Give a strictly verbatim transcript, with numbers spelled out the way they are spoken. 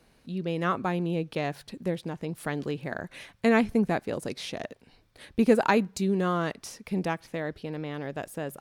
you may not buy me a gift. There's nothing friendly here. And I think that feels like shit, because I do not conduct therapy in a manner that says